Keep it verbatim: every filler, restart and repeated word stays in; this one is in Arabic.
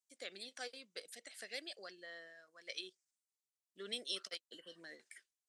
تعمليه طيب فاتح في غامق والّا والّا إيه؟ لونين إيه طيب اللي في دماغِك؟